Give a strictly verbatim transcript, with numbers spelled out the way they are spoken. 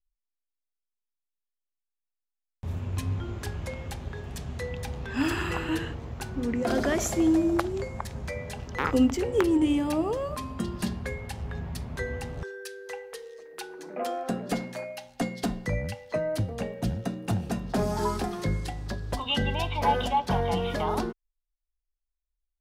우리 아가씨 공주님이네요. 고객님의 전화기가 꺼져 있어